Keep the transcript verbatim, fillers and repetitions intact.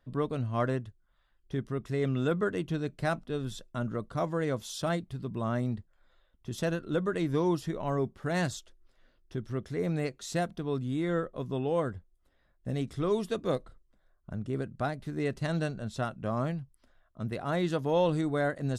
broken-hearted, to proclaim liberty to the captives and recovery of sight to the blind, to set at liberty those who are oppressed, to proclaim the acceptable year of the Lord. Then he closed the book and gave it back to the attendant and sat down, and the eyes of all who were in the